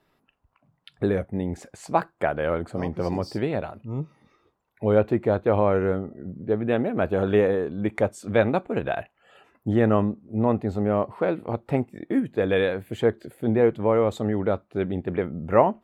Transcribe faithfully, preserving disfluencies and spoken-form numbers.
löpningssvacka där jag liksom ja, inte precis. var motiverad. Mm. Och jag tycker att jag har, jag vill med mig att jag har lyckats vända på det där. Genom någonting som jag själv har tänkt ut eller försökt fundera ut vad det var som gjorde att det inte blev bra.